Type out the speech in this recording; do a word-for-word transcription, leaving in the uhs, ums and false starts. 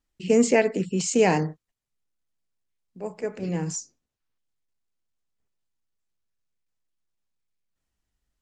inteligencia artificial. ¿Vos qué opinás?